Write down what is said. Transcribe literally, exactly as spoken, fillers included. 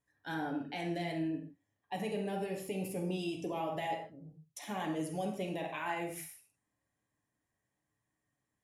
Um, and then I think another thing for me throughout that time is one thing that I've